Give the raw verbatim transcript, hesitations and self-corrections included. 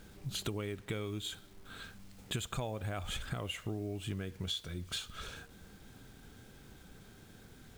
It's the way it goes. Just call it house, house rules. You make mistakes.